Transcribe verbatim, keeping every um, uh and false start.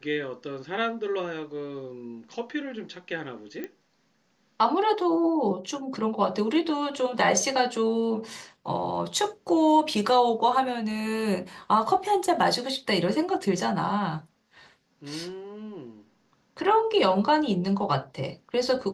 이게 어떤 사람들로 하여금 커피를 좀 찾게 하나 보지? 아무래도 좀 그런 것 같아. 우리도 좀 날씨가 좀, 어, 춥고 비가 오고 하면은, 아, 커피 한 잔 마시고 싶다 이런 생각 들잖아. 음, 그런 게 연관이 있는 것 같아. 그래서